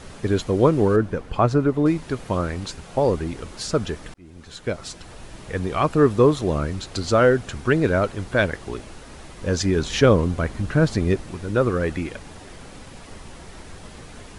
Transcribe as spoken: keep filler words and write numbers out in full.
It is the one word that positively defines the quality of the subject being discussed, and the author of those lines desired to bring it out emphatically, as he has shown by contrasting it with another idea.